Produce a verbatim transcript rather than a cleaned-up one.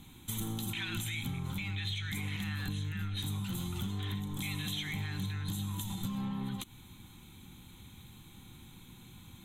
Cause the industry has no soul. Industry has no soul.